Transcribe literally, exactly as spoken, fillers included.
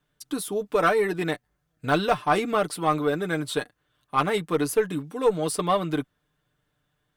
Test சூப்பரா எழுதினேன், நல்ல ஹை மார்க்ஸ் வாங்குவேன்னு நனைச்சேன். ஆனா இப்ப ரிசல்ட் இவ்ளோ மோசமா வந்திருக்கு.